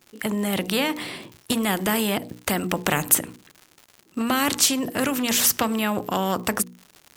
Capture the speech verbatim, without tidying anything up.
energię i nadaje tempo pracy. Marcin również wspomniał o tak